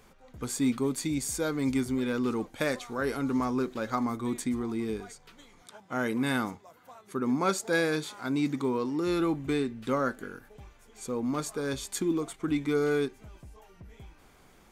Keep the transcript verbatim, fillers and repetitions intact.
But see, goatee seven gives me that little patch right under my lip, like how my goatee really is. Alright, now, for the mustache, I need to go a little bit darker. So mustache two looks pretty good.